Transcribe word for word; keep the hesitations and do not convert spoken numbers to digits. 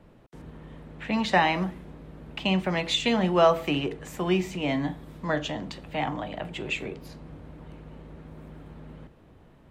Pringsheim came from an extremely wealthy Silesian merchant family of Jewish roots.